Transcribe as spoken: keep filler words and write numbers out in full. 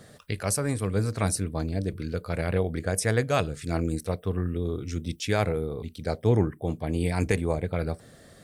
E Casa de Insolvență Transilvania, de pildă, care are obligația legală, fiind administratorul judiciar, lichidatorul companiei anterioare care a dat